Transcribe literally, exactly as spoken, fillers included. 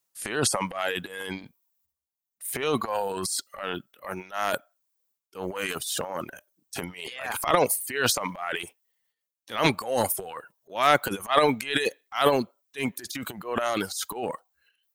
fear somebody, then field goals are are not the way of showing that to me. Yeah. Like if I don't fear somebody, then I'm going for it. Why? Because if I don't get it, I don't think that you can go down and score.